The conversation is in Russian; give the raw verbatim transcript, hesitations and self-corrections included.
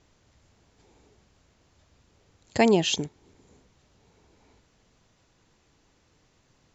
конечно